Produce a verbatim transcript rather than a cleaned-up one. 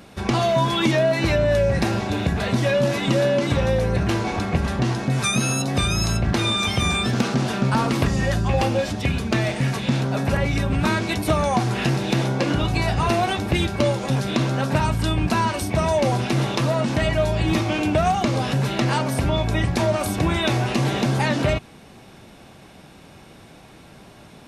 Oh yeah, yeah, yeah, yeah, yeah. I sit on the street, man, I play my guitar, and look at all the people that passing by the store, 'cause they don't even know how the small fish gonna swim, and they